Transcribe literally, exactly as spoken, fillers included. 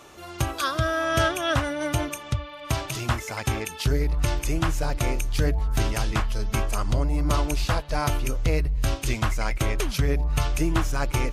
Things I get dread, things I get dread. For a little bit of money, man, we shut off your head. Things I get dread, things I get